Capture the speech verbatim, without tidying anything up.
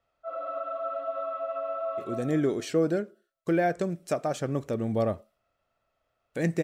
ودانيلو وشرودر كلياتهم تسعة عشر نقطة بالمباراة. فأنت